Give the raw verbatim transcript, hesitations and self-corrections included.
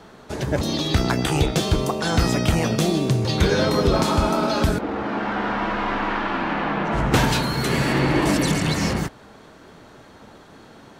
I can't lift up my eyes, I can't move. Never lie.